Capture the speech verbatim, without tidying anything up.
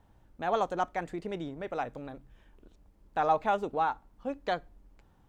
แม้ว่าเราจะรับการทวีตที่ไม่ดีไม่เป็นไรตรงนั้นแต่เราแค่รู้สึกว่าเฮ้ย